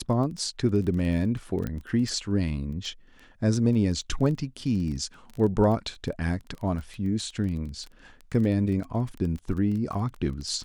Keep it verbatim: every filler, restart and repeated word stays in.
response to the demand for increased range, as many as twenty keys were brought to act on a few strings, commanding often three octaves.